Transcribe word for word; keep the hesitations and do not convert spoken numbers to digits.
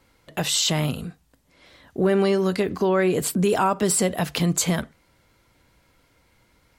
of shame. When we look at glory, it's the opposite of contempt.